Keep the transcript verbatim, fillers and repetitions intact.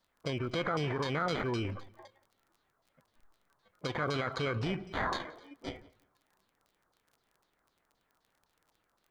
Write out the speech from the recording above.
pentru tot angrenajul pe care l-a clădit